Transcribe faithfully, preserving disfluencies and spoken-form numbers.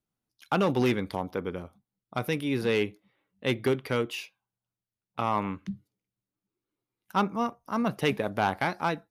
I don't believe in Tom Thibodeau. I think he's a a good coach. Um, I'm well, I'm gonna take that back. I, I